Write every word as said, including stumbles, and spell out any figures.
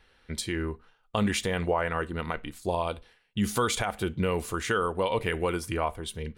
And to understand why an argument might be flawed, you first have to know for sure, well, okay, what is the author's main